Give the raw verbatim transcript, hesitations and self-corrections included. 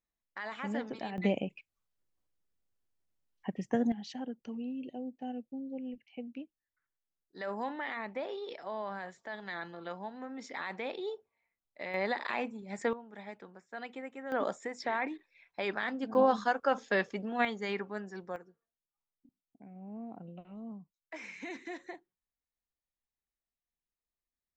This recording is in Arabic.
على حسب الناس دول مين الناس. أعدائك. هتستغني عن الشعر الطويل أوي بتاع رابنزل اللي بتحبيه؟ لو هم اعدائي اه هستغنى عنه، لو هم مش اعدائي آه لا عادي هسيبهم براحتهم. بس انا كده كده لو قصيت شعري هيبقى عندي قوة اه. خارقة في في دموعي زي رابنزل برضو. اه الله.